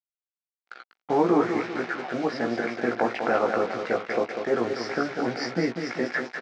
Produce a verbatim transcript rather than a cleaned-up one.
Өөрөөр хэлбэл хүмүүс амьдрал дээр болж байгаа бодит явдлууд дээр үндэслэн үндэсний эзлэл